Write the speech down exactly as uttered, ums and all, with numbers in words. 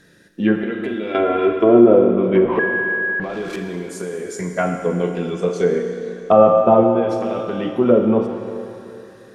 Yo creo que la, todos los videojuegos de Mario tienen ese, ese encanto, ¿no? Que los hace adaptables para películas, no